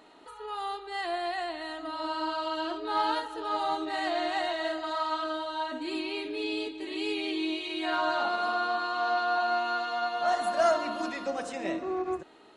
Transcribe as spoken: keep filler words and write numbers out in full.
Zdravi budi, domaćine!